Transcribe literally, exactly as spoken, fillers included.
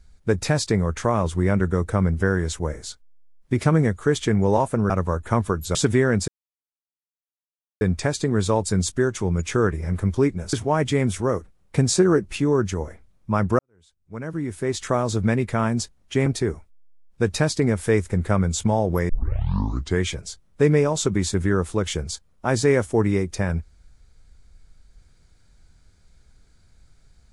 The testing or trials we undergo come in various ways. Becoming a Christian will often out of our comfort zone. Perseverance in testing results in spiritual maturity and completeness. This is why James wrote, "Consider it pure joy, my brothers, whenever you face trials of many kinds." James two. The testing of faith can come in small ways. They may also be severe afflictions. Isaiah forty-eight ten.